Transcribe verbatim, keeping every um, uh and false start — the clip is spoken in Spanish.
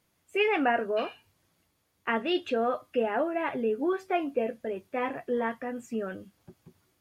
Sin embargo, ha dicho que ahora le gusta interpretar la canción.